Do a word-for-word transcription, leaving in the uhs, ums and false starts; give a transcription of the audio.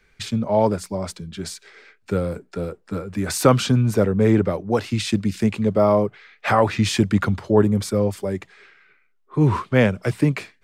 all that's lost in just the, the the the assumptions that are made about what he should be thinking about, how he should be comporting himself. Like, whew, man, I think